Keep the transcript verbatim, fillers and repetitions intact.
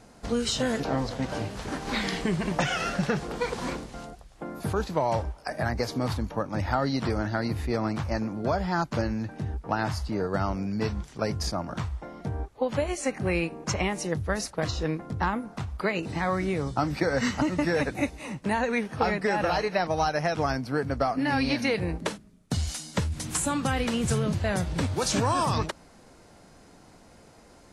Blue shirt. Charles Mickey. First of all, and I guess most importantly, how are you doing? How are you feeling? And what happened last year around mid, late summer? Well, basically, to answer your first question, I'm great. How are you? I'm good. I'm good. Now that we've cleared I'm good, that but up. I didn't have a lot of headlines written about no, me. No, you and... didn't. Somebody needs a little therapy. What's wrong?